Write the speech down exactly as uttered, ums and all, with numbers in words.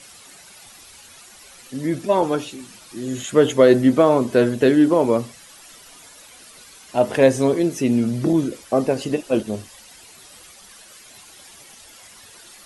Lupin, moi, je, je sais pas, tu parlais de Lupin, t'as vu, t'as vu Lupin, bah? Après la saison un, c'est une bouse intersidérale, quoi.